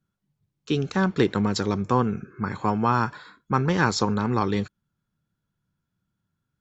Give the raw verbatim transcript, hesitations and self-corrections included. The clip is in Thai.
กิ่งก้านปลิดออกมาจากลำต้น หมายความว่ามันไม่อาจส่งน้ำหล่อเลี้ยง